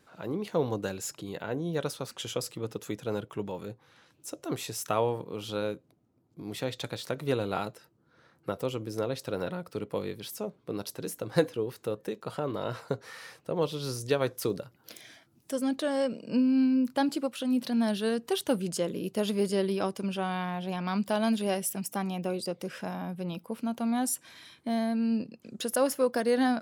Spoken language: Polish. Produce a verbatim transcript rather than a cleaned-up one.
Ani Michał Modelski, ani Jarosław Skrzyszowski, bo to twój trener klubowy. Co tam się stało, że musiałeś czekać tak wiele lat na to, żeby znaleźć trenera, który powie, wiesz co, bo na czterysta metrów to ty, kochana, to możesz zdziałać cuda. To znaczy, tamci poprzedni trenerzy też to widzieli i też wiedzieli o tym, że, że ja mam talent, że ja jestem w stanie dojść do tych wyników. Natomiast um, przez całą swoją karierę